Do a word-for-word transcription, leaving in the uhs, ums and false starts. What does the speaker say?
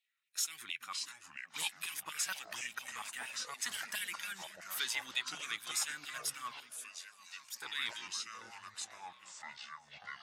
Sans vous les prendre. Mais quand vous pensez à votre premier compte bancaire, tu sais, dans le temps à l'école, vous faisiez vos dépôts avec vos scènes dans la petite enveloppe. C'était bien beau.